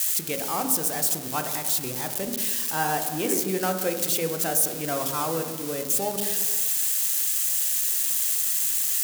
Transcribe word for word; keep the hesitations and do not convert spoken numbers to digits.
to get answers as to what actually happened. Uh, yes, you're not going to share with us, you know, how you were informed.